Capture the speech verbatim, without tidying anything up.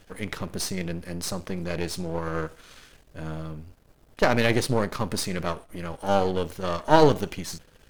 encompassing and, and something that is more, um, yeah, I mean, I guess more encompassing about, you know, all of the all of the pieces.